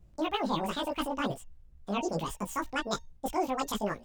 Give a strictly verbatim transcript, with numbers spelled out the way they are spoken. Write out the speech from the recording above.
In her brown hair was a handsome crescent of diamonds, and her evening dress of soft black net disclosed her white chest and arms.